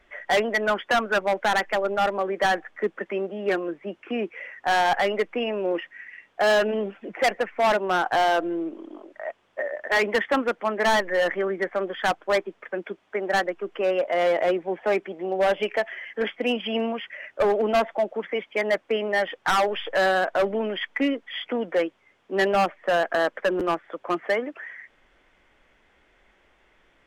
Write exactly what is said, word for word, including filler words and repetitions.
ainda não estamos a voltar àquela normalidade que pretendíamos e que uh, ainda temos, um, de certa forma, um, ainda estamos a ponderar a realização do chá poético, portanto tudo dependerá daquilo que é a, a evolução epidemiológica. Restringimos o, o nosso concurso este ano apenas aos uh, alunos que estudem na nossa, uh, portanto, no nosso concelho.